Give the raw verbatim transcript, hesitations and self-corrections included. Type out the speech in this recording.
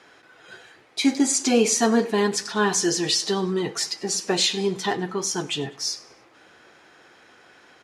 To this day, some advanced classes are still mixed, especially in technical subjects.